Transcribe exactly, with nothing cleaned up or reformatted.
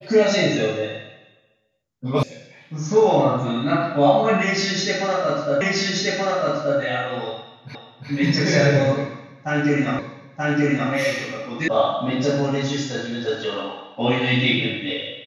悔しいんですよね。そうなんですよ。なんかこう、あんまり練習してこなかった、練習してこなかったであろう、めちゃくちゃこう、短距離の、短距離の速いとか、こう、めっちゃこう練習した自分たちを追い抜いていくんで、